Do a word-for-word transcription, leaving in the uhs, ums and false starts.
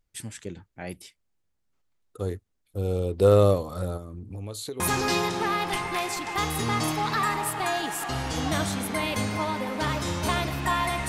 مش مشكلة عادي. طيب آه، ده آه، ممثل ولا Summer in private place, she packs a box for outer space. And now she's waiting for the right kind of pilot